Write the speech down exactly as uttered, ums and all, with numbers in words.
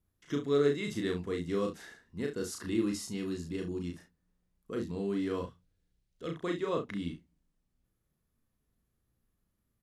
К породителям пойдет, не тоскливость с ней в избе будет. Возьму ее, только пойдет ли?